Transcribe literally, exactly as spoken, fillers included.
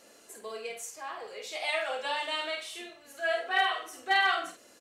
Yet stylish aerodynamic shoes that bounce, bounce.